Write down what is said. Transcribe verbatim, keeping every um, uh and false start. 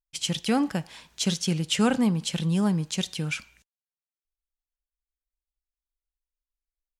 чертенка чертили черными чернилами чертеж.